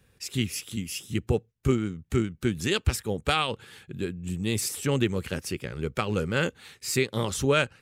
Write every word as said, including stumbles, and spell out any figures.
Ce qui n'est ce qui, ce qui est pas peu, peu, peu dire parce qu'on parle de, d'une institution démocratique. Hein. Le Parlement, c'est en soi